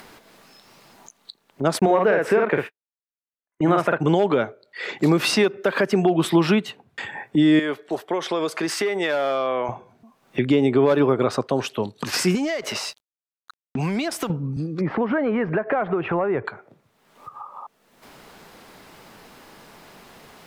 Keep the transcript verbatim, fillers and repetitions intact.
У нас молодая церковь, и нас так много, и мы все так хотим Богу служить. И в прошлое воскресенье Евгений говорил как раз о том, что присоединяйтесь. Место и служение есть для каждого человека.